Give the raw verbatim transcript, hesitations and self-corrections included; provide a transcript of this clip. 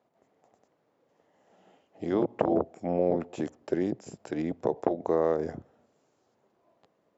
ютуб мультик тридцать три попугая